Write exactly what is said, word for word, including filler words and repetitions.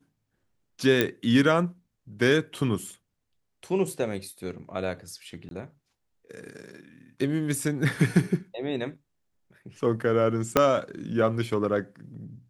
C. İran, D. Tunus. Tunus demek istiyorum alakasız bir şekilde. Ee, emin misin? Eminim. Son kararınsa yanlış olarak